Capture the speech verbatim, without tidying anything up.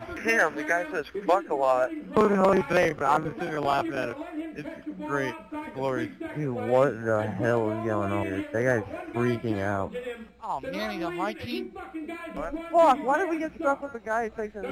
Damn, the guy says fuck a lot. What the hell are you saying? I'm just sitting here laughing at it. It's great. Glorious. Dude, what the hell is going on here? That guy's freaking out. Oh man, he's on my team? What? Fuck, why did we get stuck with the guy who takes